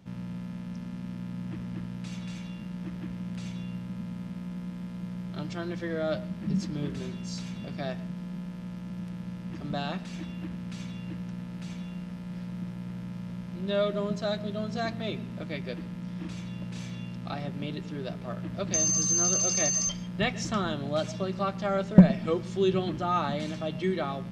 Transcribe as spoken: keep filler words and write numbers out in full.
I'm trying to figure out its movements. Okay. Come back. No, don't attack me, don't attack me. Okay, good. I have made it through that part. Okay, there's another. Okay. Next time, let's play Clock Tower three. I hopefully don't die, and if I do die, I'll